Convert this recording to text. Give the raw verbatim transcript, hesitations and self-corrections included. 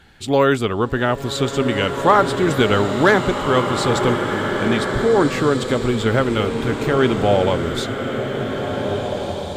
Lawyers that are ripping off the system. You got fraudsters that are rampant throughout the system, and these poor insurance companies are having to, to carry the ball on this.